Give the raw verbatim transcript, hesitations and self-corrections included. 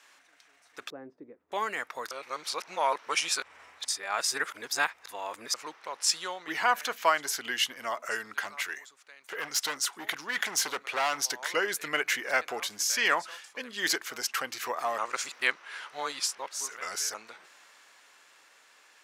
The plans to get foreign airports. We have to find a solution in our own country. For instance, we could reconsider plans to close the military airport in Sion and use it for this twenty-four hour...